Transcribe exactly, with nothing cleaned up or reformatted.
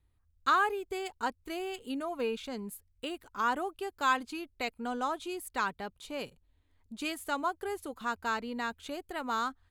આ રીતે અત્રેય ઇનોવેશન્સ એક આરોગ્ય કાળજી ટેક્નોલોજી સ્ટાર્ટઅપ છે, જે સમગ્ર સુખાકારીના ક્ષેત્રમાં